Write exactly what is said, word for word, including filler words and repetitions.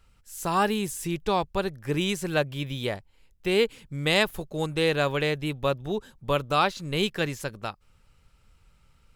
सारी सीटा उप्पर ग्रीस लग्गी दी ऐ ते में फकोंदे रबड़ै दी बदबू बर्दाश्त नेईं करी सकदा।